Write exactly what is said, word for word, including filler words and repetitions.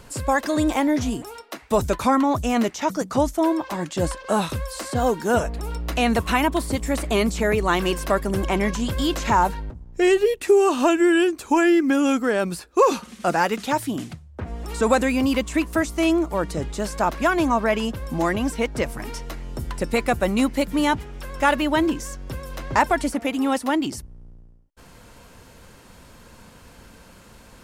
sparkling energy. Both the caramel and the chocolate cold foam are just, ugh, so good. And the pineapple citrus and cherry limeade sparkling energy each have eighty to one hundred twenty milligrams whew, of added caffeine. So whether you need a treat first thing or to just stop yawning already, mornings hit different. To pick up a new pick-me-up, gotta be Wendy's. At participating U S Wendy's.